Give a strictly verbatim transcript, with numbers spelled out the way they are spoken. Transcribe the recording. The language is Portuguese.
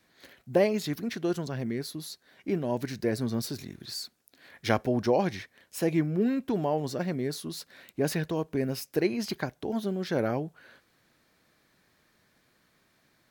dez de vinte e dois nos arremessos e nove de dez nos lances livres. Já Paul George segue muito mal nos arremessos e acertou apenas três de quatorze no geral,